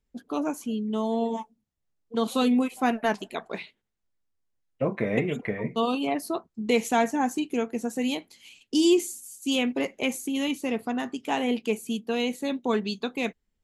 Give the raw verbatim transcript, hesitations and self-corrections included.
cosas y no, no soy muy fanática, pues. Ok, ok. Todo y eso, de salsas así, creo que esa sería. Y siempre he sido y seré fanática del quesito ese en polvito que